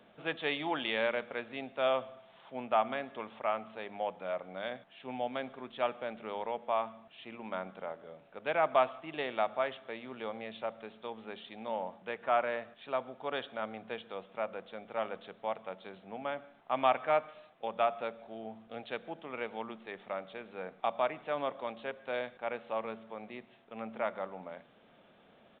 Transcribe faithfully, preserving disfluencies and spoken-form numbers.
zece iulie reprezintă fundamentul Franței moderne și un moment crucial pentru Europa și lumea întreagă. Căderea Bastilei la paisprezece iulie o mie șapte sute optzeci și nouă, de care și la București ne amintește o stradă centrală ce poartă acest nume, a marcat odată cu începutul Revoluției franceze apariția unor concepte care s-au răspândit în întreaga lume.